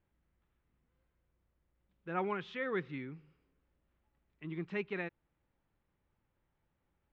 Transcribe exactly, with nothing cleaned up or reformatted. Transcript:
that I want to share with you, and you can take it as